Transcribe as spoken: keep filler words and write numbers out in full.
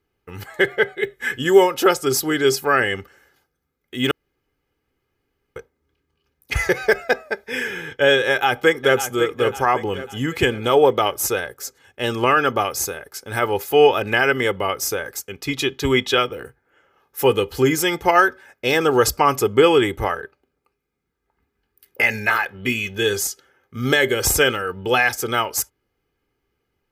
You won't trust the sweetest frame. You don't. And I think that's the, think the that, problem. You can know about sex and learn about sex and have a full anatomy about sex and teach it to each other for the pleasing part and the responsibility part, and not be this mega center blasting out